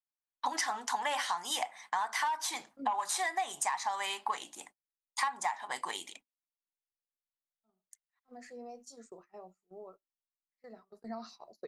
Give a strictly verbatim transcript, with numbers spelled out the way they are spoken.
同城同类行业，然后他去呃我去的那一家稍微贵一点，他们家稍微贵一点。嗯，他们是因为技术还有服务质量都非常好，所